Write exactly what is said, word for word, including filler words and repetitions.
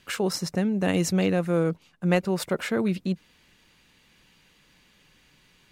actual system that is made of a, a metal structure with each